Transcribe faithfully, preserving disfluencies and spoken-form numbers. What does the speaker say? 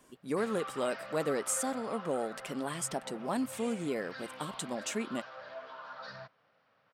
Your lip look, whether it's subtle or bold, can last up to one full year with optimal treatment.